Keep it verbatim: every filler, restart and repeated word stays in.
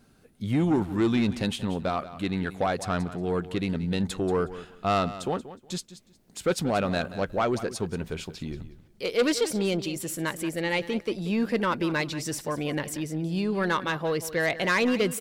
you were really intentional about getting your quiet time with the Lord, getting a mentor. Um, so I want, just, just spread some light on that. Like, why was that so beneficial to you? It was just me and Jesus in that season, and I think that you could not be my Jesus for me in that season. You were not my Holy Spirit, and I needed